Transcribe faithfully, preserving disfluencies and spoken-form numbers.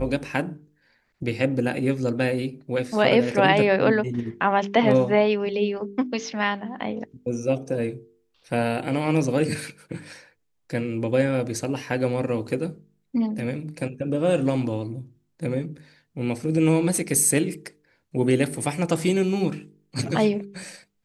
هو جاب حد بيحب، لا يفضل بقى ايه واقف يتفرج عليه، واقف طب له، انت ايوه، بتعمل يقول له ايه؟ عملتها اه ازاي وليه وش معنى، ايوه. بالظبط ايوه. فانا وانا صغير كان بابايا بيصلح حاجه مره وكده، مم. تمام، كان كان بيغير لمبه والله، تمام، والمفروض ان هو ماسك السلك وبيلفه، فاحنا طافيين النور. ايوه.